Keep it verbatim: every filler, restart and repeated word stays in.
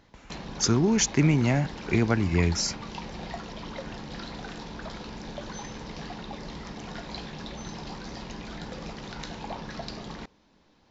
Целуешь ты меня, револьверс.